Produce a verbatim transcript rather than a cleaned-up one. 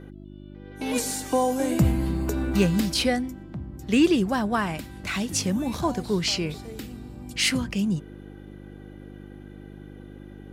演艺圈里里外外，台前幕后的故事，说给你。